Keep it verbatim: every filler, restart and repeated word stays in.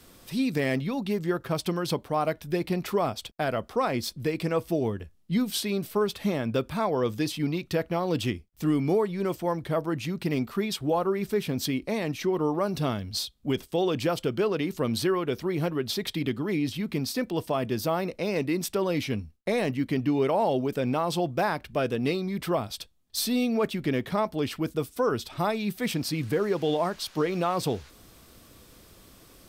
With He-Van, you'll give your customers a product they can trust at a price they can afford. You've seen firsthand the power of this unique technology. Through more uniform coverage, you can increase water efficiency and shorter run times. With full adjustability from zero to three hundred sixty degrees, you can simplify design and installation. And you can do it all with a nozzle backed by the name you trust. Seeing what you can accomplish with the first high-efficiency variable arc spray nozzle.